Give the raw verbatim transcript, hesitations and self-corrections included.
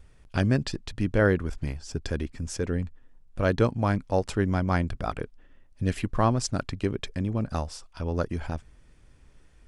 "I meant it to be buried with me," said Teddy, considering, "but I don't mind altering my mind about it, and if you promise not to give it to anyone else, I will let you have it."